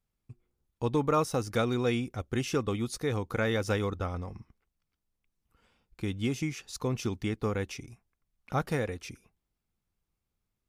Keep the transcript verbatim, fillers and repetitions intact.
Odobral sa z Galilei a prišiel do judského kraja za Jordánom. Keď Ježiš skončil tieto reči. Aké reči?